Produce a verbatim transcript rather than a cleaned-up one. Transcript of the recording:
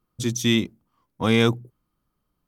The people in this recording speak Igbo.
ọchịchị onye